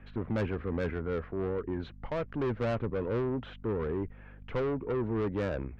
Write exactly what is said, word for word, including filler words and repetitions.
of Measure for Measure, therefore, is partly that of an old story told over again.